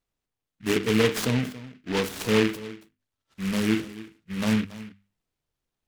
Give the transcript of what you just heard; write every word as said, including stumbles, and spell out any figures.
The election was held May ninth.